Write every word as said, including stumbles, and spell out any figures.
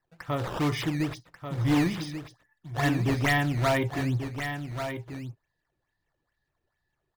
her socialist views and began writing, began writing